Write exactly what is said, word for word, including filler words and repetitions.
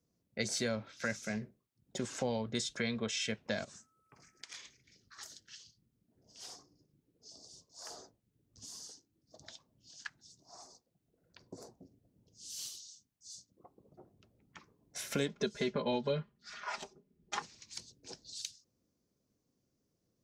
It's your preference to fold this triangle shape down. Flip the paper over.